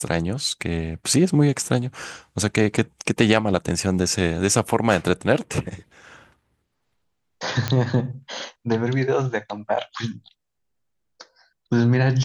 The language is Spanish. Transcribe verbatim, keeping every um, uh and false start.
extraños que, pues sí, es muy extraño. O sea, ¿qué, qué, qué te llama la atención de ese, de esa forma de entretenerte? De ver videos de acampar. Pues, pues mira,